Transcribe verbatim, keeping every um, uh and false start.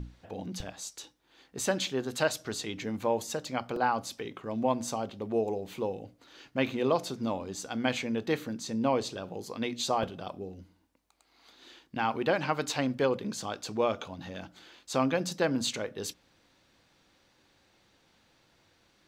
airborne test. Essentially, the test procedure involves setting up a loudspeaker on one side of the wall or floor, making a lot of noise and measuring the difference in noise levels on each side of that wall. Now, we don't have a tame building site to work on here, so I'm going to demonstrate this.